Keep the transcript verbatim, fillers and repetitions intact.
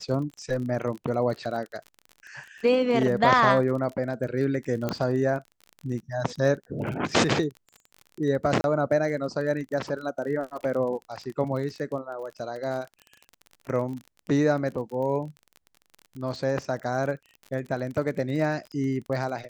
se me rompió la guacharaca. De Y he pasado verdad. yo una pena terrible que no sabía ni qué hacer. Sí, y he pasado una pena que no sabía ni qué hacer en la tarima, pero así como hice con la guacharaca rompida, me tocó, no sé, sacar el talento que tenía y pues a la gente